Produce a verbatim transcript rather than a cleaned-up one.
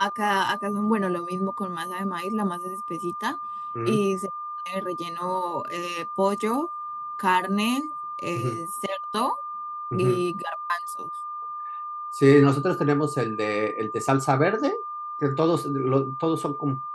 Acá, acá son, bueno, lo mismo con masa de maíz, la masa es espesita Mm, y se pone relleno eh, pollo, carne, ujú, eh, cerdo ujú. y garbanzos. Sí, nosotros tenemos el de, el de salsa verde, que todos, lo- todos son como